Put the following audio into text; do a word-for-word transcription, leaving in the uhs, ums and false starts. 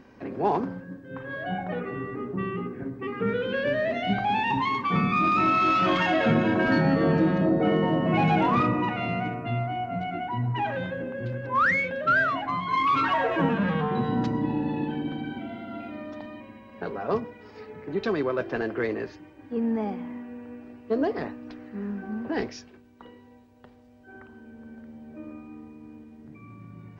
Anyone? Hello. Could you tell me where Lieutenant Green is? In there. In there? Mm-hmm. Thanks.